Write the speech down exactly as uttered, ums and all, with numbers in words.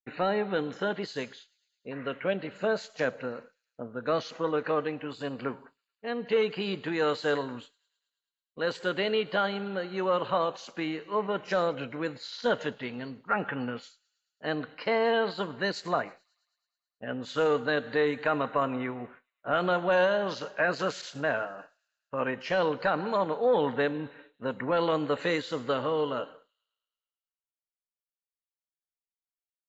five and thirty-six in the twenty-first chapter of the Gospel according to Saint Luke. And take heed to yourselves, lest at any time your hearts be overcharged with surfeiting and drunkenness and cares of this life, and so that day come upon you unawares as a snare, for it shall come on all them that dwell on the face of the whole earth.